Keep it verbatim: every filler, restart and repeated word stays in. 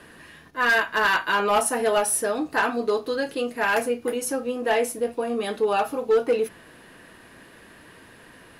A, a, a nossa relação, tá? Mudou tudo aqui em casa e por isso eu vim dar esse depoimento. O Afro Gota, ele